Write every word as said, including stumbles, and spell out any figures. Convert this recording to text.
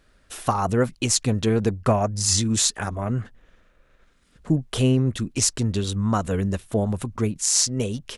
father of Iskander, the god Zeus Ammon, who came to Iskander's mother in the form of a great snake